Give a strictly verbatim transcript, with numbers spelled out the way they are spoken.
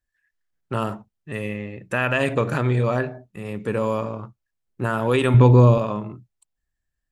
Nada, eh, te agradezco, Cami, igual, eh, pero nada, voy a ir un poco